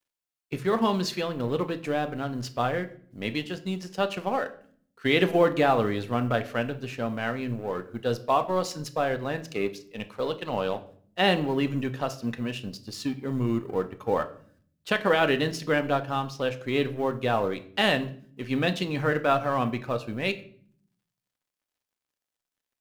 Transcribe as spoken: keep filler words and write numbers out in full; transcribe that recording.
If your home is feeling a little bit drab and uninspired, maybe it just needs a touch of art. Creative Ward Gallery is run by friend of the show Marion Ward, who does Bob Ross-inspired landscapes in acrylic and oil, and will even do custom commissions to suit your mood or decor. Check her out at instagram.com slash Creative Ward Gallery, and if you mention you heard about her on Because We Make,